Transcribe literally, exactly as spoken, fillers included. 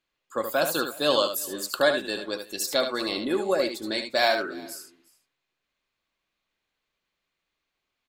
Professor Phillips is credited with discovering a new way to make batteries.